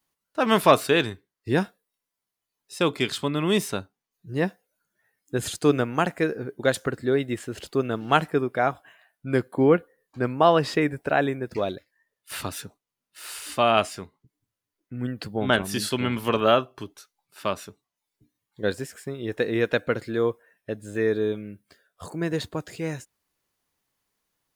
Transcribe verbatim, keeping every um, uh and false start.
Tá mesmo a falar sério? Yeah? Isso é o quê? Respondeu no Insta? Yeah? Acertou na marca... O gajo partilhou e disse: acertou na marca do carro, na cor, na mala cheia de tralha e na toalha. Fácil. Fácil. Muito bom. Mano, se isso for mesmo verdade, puto, fácil. O gajo disse que sim. E até, e até partilhou a dizer... Um, recomendo este podcast.